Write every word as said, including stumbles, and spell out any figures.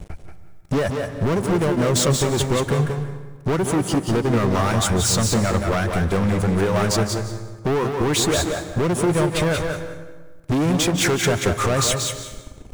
Yeah, what if we don't know something is broken? What if we keep living our lives with something out of whack and don't even realize it? Or, worse yet, what if we don't care? The ancient church after Christ